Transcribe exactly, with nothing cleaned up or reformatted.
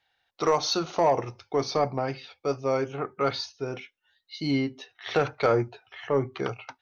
Dros y ffordd gwasanaeth byddai'r rhestr hyd llygaid Lloegr.